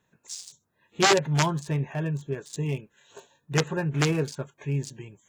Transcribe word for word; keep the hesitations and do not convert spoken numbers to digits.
Here at Mount Saint Helens, we are seeing different layers of trees being